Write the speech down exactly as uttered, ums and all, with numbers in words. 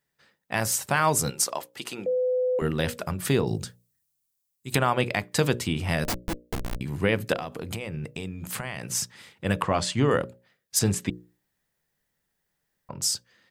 as thousands of picking were left unfilled. Economic activity has revved up again in France and across Europe since the